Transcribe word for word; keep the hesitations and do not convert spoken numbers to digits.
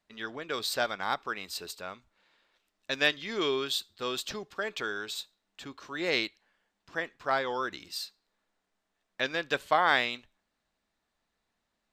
in your Windows seven operating system, and then use those two printers to create print priorities, and then define